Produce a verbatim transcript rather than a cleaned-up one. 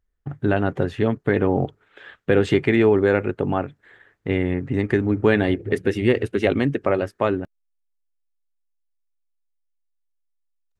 la natación, pero, pero sí he querido volver a retomar. Eh, dicen que es muy buena y especi- especialmente para la espalda.